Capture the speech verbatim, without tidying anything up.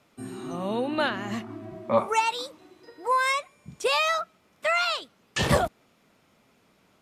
Oh my. Oh. Ready? One, two, three!